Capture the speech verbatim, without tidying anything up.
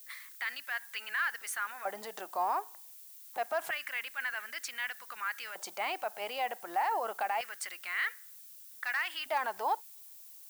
தண்ணி பார்த்தீங்கன்னா அது பேசாமல் வடிஞ்சிட்ருக்கோம். பெப்பர் ஃப்ரைக்கு ரெடி பண்ணதை வந்து சின்ன அடுப்புக்கு மாற்றி வச்சுட்டேன். இப்போ பெரிய அடுப்பில் ஒரு கடாய் வச்சுருக்கேன். கடாய் ஹீட் ஆனதும்